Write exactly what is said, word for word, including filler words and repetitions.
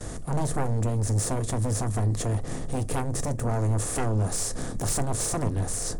On his wanderings in search of his adventure, he came to the dwelling of Pholus, the son of Silenus,